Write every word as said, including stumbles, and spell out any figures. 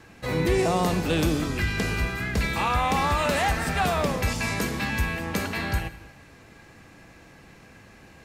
Neon blue.